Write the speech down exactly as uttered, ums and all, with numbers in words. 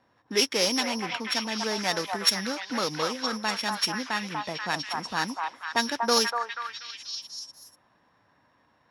Lũy kế năm hai nghìn không trăm hai mươi, nhà đầu tư trong nước mở mới hơn ba trăm chín mươi ba nghìn tài khoản chứng khoán, tăng gấp đôi